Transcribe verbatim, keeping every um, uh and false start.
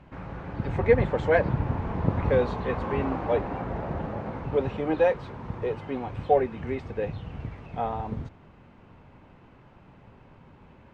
Forgive me for sweating, because it's been like, with the Humidex, it's been like forty degrees today. Um,